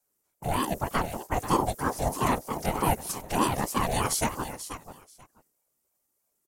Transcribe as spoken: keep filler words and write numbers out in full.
Y por tanto, pretende concienciar ante la E R U S que a E R U S había